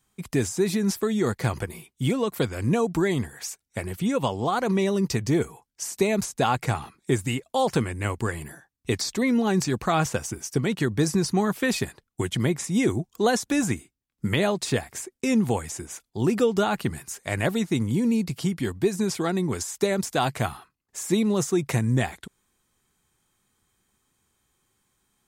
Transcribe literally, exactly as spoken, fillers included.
decisions for your company. You look for the no-brainers. And if you have a lot of mailing to do, Stamps dot com is the ultimate no-brainer. It streamlines your processes to make your business more efficient, which makes you less busy. Mail checks, invoices, legal documents, and everything you need to keep your business running with Stamps dot com. Seamlessly connect